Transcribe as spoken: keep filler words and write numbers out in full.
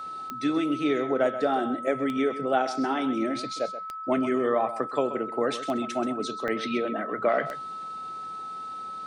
doing here what I've done every year for the last nine years, except one year we were off for COVID, of course. twenty twenty was a crazy year in that regard.